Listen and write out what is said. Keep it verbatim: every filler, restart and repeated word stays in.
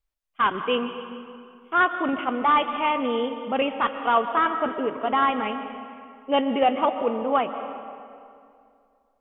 ถามจริงถ้าคุณทำได้แค่นี้บริษัทเราสร้างคนอื่นก็ได้ไหมเงินเดือนเท่าคุณด้วย